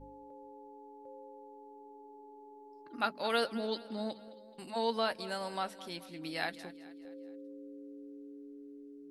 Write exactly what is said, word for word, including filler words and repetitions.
Bak orada Muğ Muğ- Muğla inanılmaz keyifli bir yer. Çok